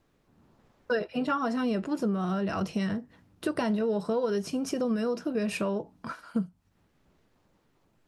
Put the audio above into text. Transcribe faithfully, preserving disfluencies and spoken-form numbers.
对，平常好像也不怎么聊天，就感觉我和我的亲戚都没有特别熟。